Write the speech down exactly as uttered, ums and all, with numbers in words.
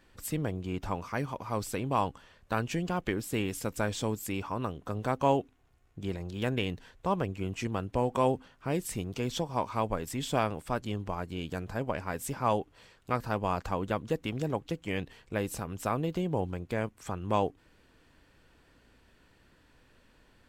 千名兒童喺學校死亡，但專家表示實際數字可能更加高。二零二一年，多名原住民報告喺前寄宿學校遺址上發現懷疑人體遺骸之後，渥太華投入一點一六億元嚟尋找呢啲無名嘅墳墓。